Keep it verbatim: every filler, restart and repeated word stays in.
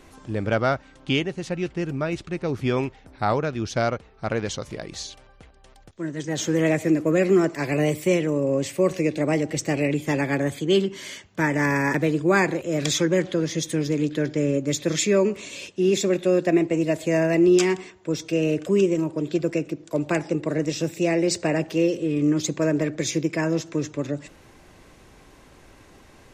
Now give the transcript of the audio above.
Lembraba que é necesario ter máis precaución á hora de usar as redes sociais. Bueno, desde a subdelegación de Goberno agradecer o esforzo e o traballo que está a realizar a Garda Civil para averiguar e resolver todos estes delitos de, de extorsión e, sobre todo, tamén pedir á cidadanía pues, que cuiden o contido que comparten por redes sociales para que eh, non se podan ver perxudicados pues, por